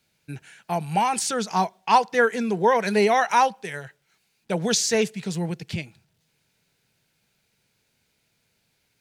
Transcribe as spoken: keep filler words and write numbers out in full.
uh, monsters are out there in the world, and they are out there, that we're safe because we're with the King.